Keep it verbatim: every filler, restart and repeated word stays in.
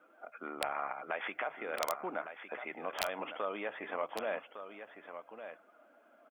la, la eficacia de la vacuna. Es decir, no sabemos todavía si esa vacuna es